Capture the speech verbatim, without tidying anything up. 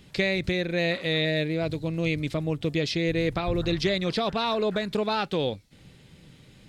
Ok, per è arrivato con noi e mi fa molto piacere Paolo Del Genio. Ciao Paolo, ben trovato.